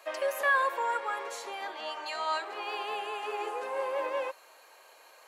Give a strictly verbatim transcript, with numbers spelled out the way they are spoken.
to sell for one shilling your ring.